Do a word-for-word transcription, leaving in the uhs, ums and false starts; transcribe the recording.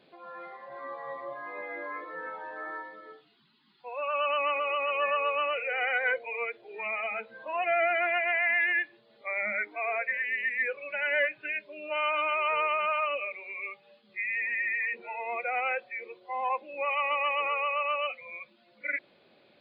Sur son voile